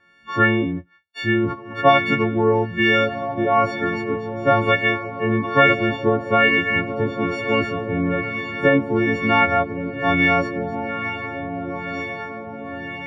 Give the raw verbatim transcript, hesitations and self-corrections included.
Train to conquer the world via the Oscars. This sounds like an incredibly short-sighted and potentially explosive thing that thankfully is not happening on the Oscars.